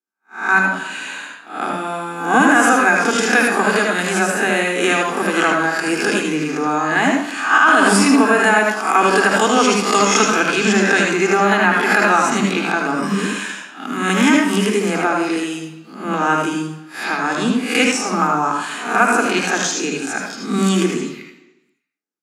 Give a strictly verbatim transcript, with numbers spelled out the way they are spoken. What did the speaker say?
A môj názor na to, či to je v pohode, není zase je odpoveď rovnaká, je to individuálne. Ale musím povedať, alebo teda podložiť to, čo tvrdím, že je to individuálne napríklad vlastným príkladom. Mňa nikdy nebavili mladí chalani, keď som mala dvadsať, tridsať, štyridsať. Nikdy.